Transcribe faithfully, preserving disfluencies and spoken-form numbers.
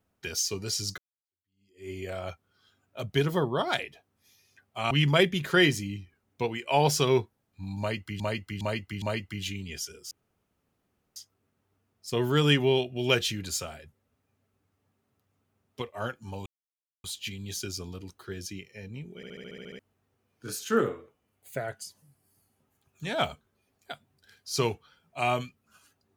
this. So this is going to be a, uh, a bit of a ride. Uh, we might be crazy, but we also might be, might be, might be, might be geniuses. So really, we'll we'll let you decide. But aren't most geniuses a little crazy anyway? That's true. Facts. Yeah, yeah. So, um,